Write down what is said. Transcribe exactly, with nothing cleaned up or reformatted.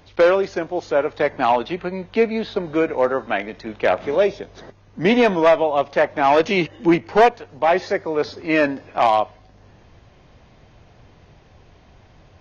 It's a fairly simple set of technology, but can give you some good order of magnitude calculations. Medium level of technology, we put bicyclists in uh,